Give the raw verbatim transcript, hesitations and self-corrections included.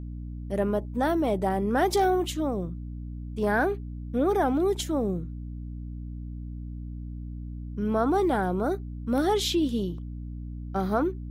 રમતના મેદાનમાં જાઉં છું. ત્યાં હું રમું છું. મમ નામ મહર્ષિ. અહમ